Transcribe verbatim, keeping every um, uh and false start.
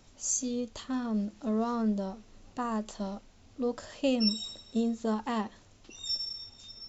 She turned around but looked him in the eye.